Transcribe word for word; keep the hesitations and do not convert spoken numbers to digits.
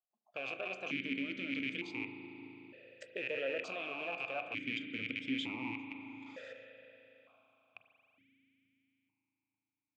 Con nosotros está un poco alto la Torre Frisia. Y por la noche la iluminan que queda preciosa, pero preciosa, vamos.